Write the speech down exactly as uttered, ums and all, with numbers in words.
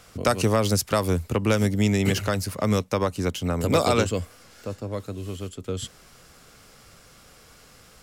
Takie no, ważne sprawy, problemy gminy i mieszkańców, a my od tabaki zaczynamy. Tabaka no ale dużo. Ta tabaka dużo rzeczy też